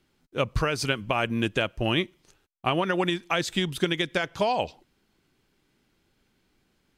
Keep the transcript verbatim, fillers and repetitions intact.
uh, President Biden at that point. I wonder when he, Ice Cube's going to get that call.